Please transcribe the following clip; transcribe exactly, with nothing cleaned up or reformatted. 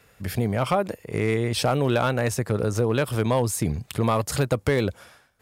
בפנים יחד, שאלנו לאן העסק הזה הולך ומה עושים. כלומר, צריך לטפל